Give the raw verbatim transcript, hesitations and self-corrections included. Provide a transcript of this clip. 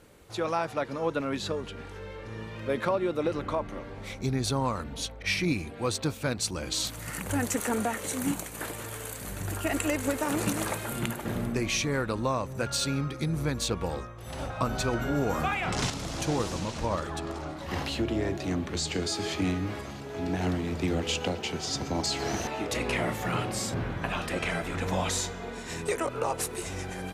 It's your life like an ordinary soldier. They call you the little corporal. In his arms, she was defenseless. Plan to come back to me. I can't live without you. They shared a love that seemed invincible until war Fire! tore them apart. Repudiate the Empress Josephine and marry the Archduchess of Austria. You take care of France, and I'll take care of your divorce. You don't love me.